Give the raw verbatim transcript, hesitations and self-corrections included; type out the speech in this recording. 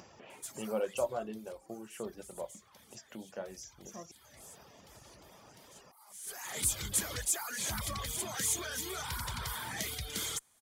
Then you got a job and then the whole show is just about these two guys.